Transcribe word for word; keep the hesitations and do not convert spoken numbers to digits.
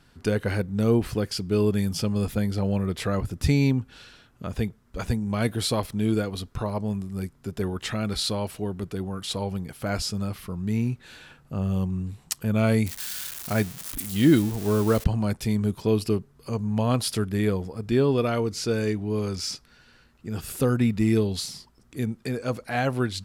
deck. I had no flexibility in some of the things I wanted to try with the team. I think I think Microsoft knew that was a problem that they, that they were trying to solve for, but they weren't solving it fast enough for me. Um, and I, I, you were a rep on my team who closed a, a monster deal, a deal that I would say was, you know, thirty deals in, in of average